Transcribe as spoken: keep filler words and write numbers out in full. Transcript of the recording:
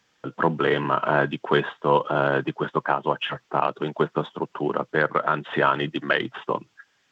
il problema eh, di, questo, eh, di questo caso accertato in questa struttura per anziani di Maidstone.